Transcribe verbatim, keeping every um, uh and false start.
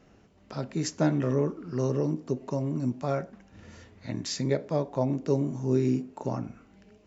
Pakistan Road Lorong Tukang Empat and Singapore Kwangtung Hui Kuan